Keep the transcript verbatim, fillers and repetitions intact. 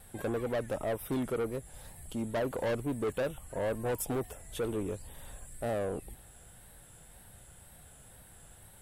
करने के बाद आप फील करोगे कि बाइक और भी बेटर और बहुत स्मूथ चल रही है।